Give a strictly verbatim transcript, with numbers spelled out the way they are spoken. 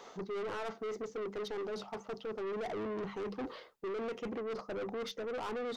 يعني اعرف ناس مثلا ما كانش عندها صحاب فتره طويله قوي من حياتهم، ولما كبروا واتخرجوا واشتغلوا عملوا